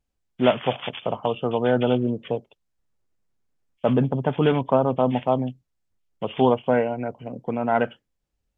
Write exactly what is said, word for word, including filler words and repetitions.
لا تحفه بصراحه، وش الربيع ده لازم يتاكل. طب انت بتاكل ايه من القاهره؟ طب مطاعم إيه؟ مشهوره شويه يعني، عشان كنا انا عارف.